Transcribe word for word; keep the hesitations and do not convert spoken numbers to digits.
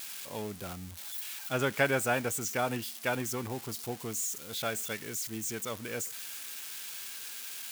Oh, dann. Also kann ja sein, dass es gar nicht, gar nicht so ein Hokuspokus-Scheißdreck ist, wie es jetzt auf den ersten...